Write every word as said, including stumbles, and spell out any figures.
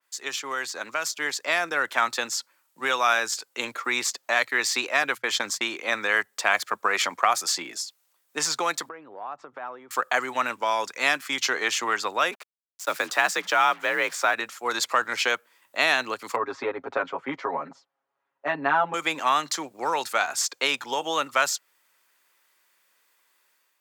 issuers, investors, and their accountants realized increased accuracy and efficiency in their tax preparation processes. This is going to bring lots of value for everyone involved and future issuers alike. It's a fantastic job, very excited for this partnership, and looking forward to see any potential future ones. And now moving on to WorldVest, a global investment